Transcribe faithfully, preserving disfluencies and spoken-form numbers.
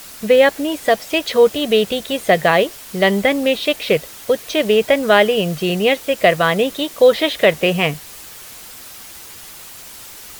वे अपनी सबसे छोटी बेटी की सगाई लंदन में शिक्षित, उच्च वेतन वाले इंजीनियर से करवाने की कोशिश करते हैं।